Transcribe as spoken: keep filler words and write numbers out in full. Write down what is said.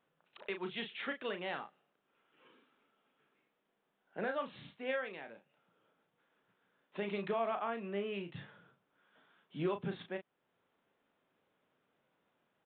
it was just trickling out. And as I'm staring at it, thinking, God, I need your perspective.